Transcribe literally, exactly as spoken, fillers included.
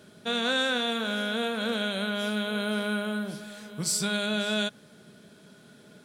Hüseyin